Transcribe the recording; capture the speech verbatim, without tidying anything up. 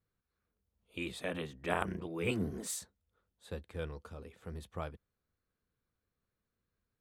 "He said his damned wings," said Colonel Cully from his private.